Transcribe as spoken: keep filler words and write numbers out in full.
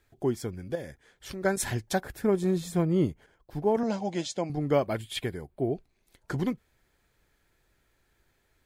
고 있었는데 순간 살짝 흐트러진 시선이 국어를 하고 계시던 분과 마주치게 되었고 그분은